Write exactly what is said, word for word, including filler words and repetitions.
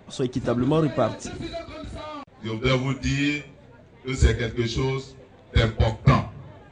soient équitablement répartis. Je voudrais vous dire que c'est quelque chose d'important.